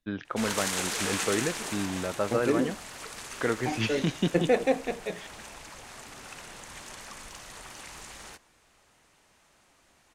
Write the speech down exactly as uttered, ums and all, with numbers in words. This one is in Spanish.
El- como el baño, el, el toilet, la taza ¿En del serio? baño. Creo que sí. Ok.